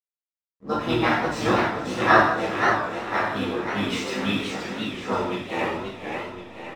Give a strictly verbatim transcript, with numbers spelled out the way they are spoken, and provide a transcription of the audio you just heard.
Looking at the children, how they, how they, how you reach to reach to reach, go we can.